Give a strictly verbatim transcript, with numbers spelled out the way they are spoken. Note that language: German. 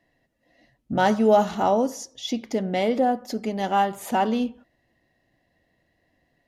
Major House schickte Melder zu General Sully